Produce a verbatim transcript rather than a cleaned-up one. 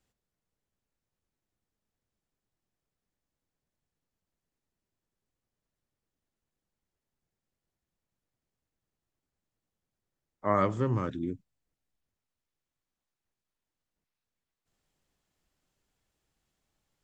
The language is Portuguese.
Ave Maria.